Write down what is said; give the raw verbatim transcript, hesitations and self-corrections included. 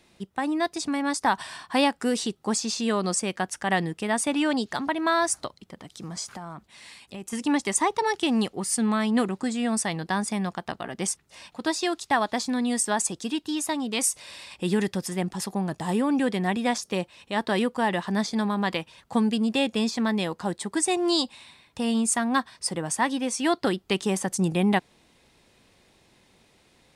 いっぱいになってしまいました。早く引っ越し仕様の生活から抜け出せるように頑張りますといただきました。えー、続きまして埼玉県にお住まいのろくじゅうよんさいの男性の方からです。今年起きた私のニュースはセキュリティ詐欺です。えー、夜突然パソコンが大音量で鳴り出して、えー、あとはよくある話のままでコンビニで電子マネーを買う直前に店員さんがそれは詐欺ですよと言って警察に連絡。